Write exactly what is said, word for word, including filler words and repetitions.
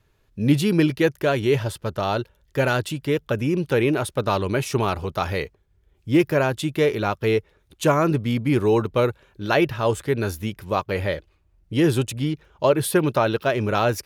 نجی ملکیت کا یہ ہسپتال کراچی کے قدیم ترین اسپتالوں میں شمار ہوتا ہے یہ کراچی کے علاقے چاند be be road per light house کے نزدیک واقع ہے یہ زچگی اور اس سے متعلقہ امراض